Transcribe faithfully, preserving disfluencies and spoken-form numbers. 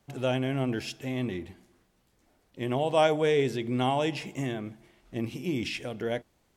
to thine own understanding. In all thy ways acknowledge him, and he shall direct